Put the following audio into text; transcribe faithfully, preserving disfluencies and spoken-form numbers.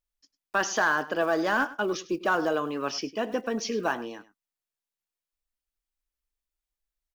Passà a treballar a l'Hospital de la Universitat de Pennsilvània.